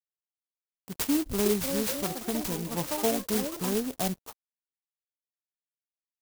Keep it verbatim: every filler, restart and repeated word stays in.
The two blues used for the printing were full deep blue and